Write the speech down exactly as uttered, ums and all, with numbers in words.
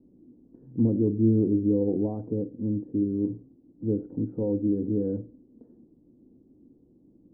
And what you'll do is you'll lock it into this control gear here.